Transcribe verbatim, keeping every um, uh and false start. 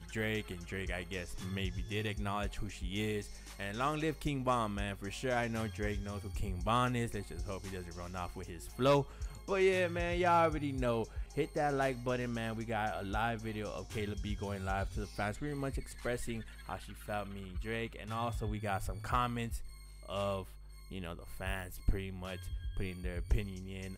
Drake, and Drake, I guess, maybe did acknowledge who she is. And long live King Von, man. For sure, I know Drake knows who King Von is. Let's just hope he doesn't run off with his flow. But yeah, man, y'all already know. Hit that like button, man. We got a live video of Kayla B going live to the fans, pretty much expressing how she felt meeting Drake. And also, we got some comments of, you know, the fans pretty much putting their opinion in